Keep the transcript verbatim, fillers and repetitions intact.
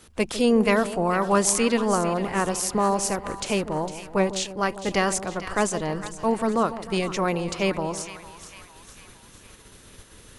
The king, therefore, was seated alone at a small separate table, which, like the desk of a president, overlooked the adjoining tables.